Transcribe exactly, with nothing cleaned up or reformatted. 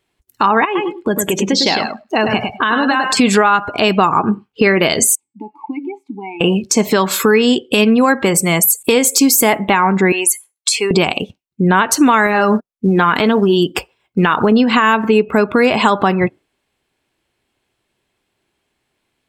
All right, let's, let's get, get to the show. show. Okay, okay, I'm about to drop a bomb. Here it is. The quickest way to feel free in your business is to set boundaries today, not tomorrow, not in a week, not when you have the appropriate help on your